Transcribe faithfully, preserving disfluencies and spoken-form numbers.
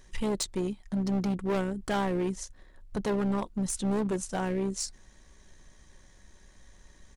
appeared to be, and indeed were, diaries, but they were not Mister Milburgh's diaries.